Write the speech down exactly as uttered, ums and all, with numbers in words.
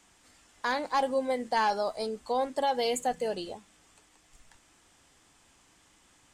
Han argumentado en contra de esta teoría.